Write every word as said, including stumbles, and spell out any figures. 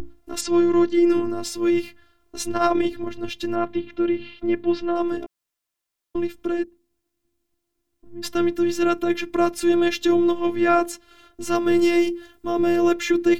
na svoju rodinu, na svojich známych, možno ešte na tých, ktorých nepoznáme. Vpred. Miestami to vyzerá tak, že pracujeme ešte o mnoho viac za menej, máme lepšiu techniku.